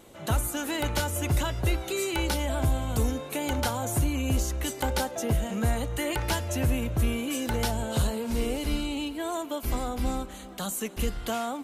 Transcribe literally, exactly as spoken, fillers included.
दस वे दस खट की लिया तू कहंदा सी इश्क ता कच है मैं ते कच भी पी लिया हाय मेरियां वफावां दस किदां